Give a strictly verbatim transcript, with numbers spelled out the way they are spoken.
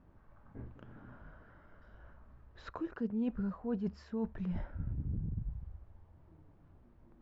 сколько дней проходит сопли